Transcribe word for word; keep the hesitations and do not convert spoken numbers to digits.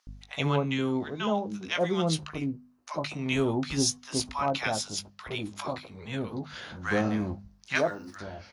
Anyone Anyone new? new? No, No, everyone's everyone's pretty pretty fucking fucking new new because because this this podcast podcast is is pretty pretty fucking fucking new. new. Brand new. Yep. Yep.